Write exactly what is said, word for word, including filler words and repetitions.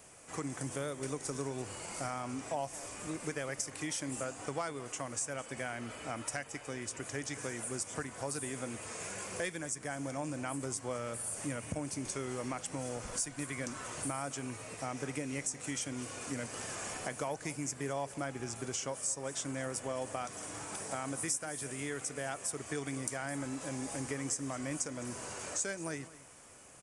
Couldn't convert. We looked a little um, off with our execution, but the way we were trying to set up the game um, tactically, strategically, was pretty positive. And even as the game went on, the numbers were, you know, pointing to a much more significant margin. Um, but again, the execution, you know, our goal kicking's a bit off. Maybe there's a bit of shot selection there as well. But um, at this stage of the year, it's about sort of building your game and, and, and getting some momentum. And certainly,